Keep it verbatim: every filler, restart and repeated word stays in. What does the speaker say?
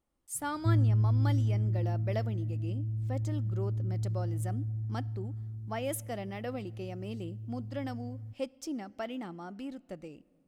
ಸಾಮಾನ್ಯ ಮಮ್ಮಲಿಯನ್‌ಗಳ ಬೆಳವಣಿಗೆಗೆ foetal growth metabolism ಮತ್ತು ವಯಸ್ಕರ ನಡವಳಿಕೆಯ ಮೇಲೆ ಮುದ್ರಣವು ಹೆಚ್ಚಿನ ಪರಿಣಾಮ ಬೀರುತ್ತದೆ.